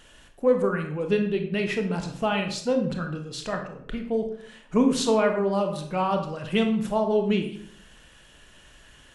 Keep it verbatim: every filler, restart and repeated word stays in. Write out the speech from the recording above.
Quivering with indignation, Mattathias then turned to the startled people. "Whosoever loves God, let him follow me."